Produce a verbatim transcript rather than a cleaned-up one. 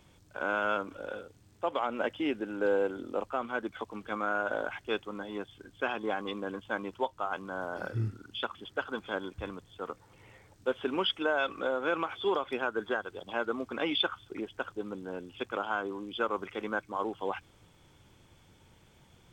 طبعا أكيد الأرقام هذه بحكم كما حكيت أن هي سهل يعني أن الإنسان يتوقع أن الشخص يستخدم في كلمة السر، بس المشكلة غير محصورة في هذا الجانب. يعني هذا ممكن أي شخص يستخدم الفكرة هاي ويجرب الكلمات معروفة واحدة.